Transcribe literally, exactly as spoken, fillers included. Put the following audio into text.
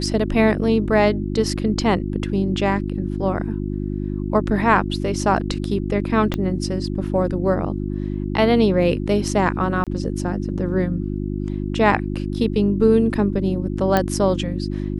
had apparently bred discontent between Jack and Flora. Or perhaps they sought to keep their countenances before the world. At any rate, they sat on opposite sides of the room. Jack, keeping boon company with the lead soldiers,